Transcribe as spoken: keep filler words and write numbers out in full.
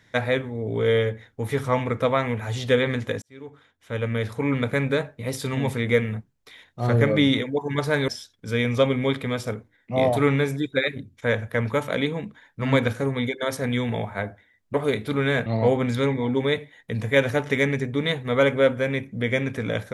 ده حلو و- وفي خمر طبعا، والحشيش ده بيعمل تأثيره، فلما يدخلوا المكان ده يحسوا ان هم في مم. الجنة. فكان ايوه. بيأمرهم مثلا يرقص زي نظام الملك مثلا، يقتلوا اه. الناس دي ف- فكمكافأة ليهم ان هم مم. يدخلهم الجنة مثلا يوم او حاجة. يروحوا يقتلوا ناس، هو اه. بالنسبة لهم يقول لهم ايه، انت كده دخلت جنة الدنيا، ما بالك بقى بجنة بجنة الآخرة.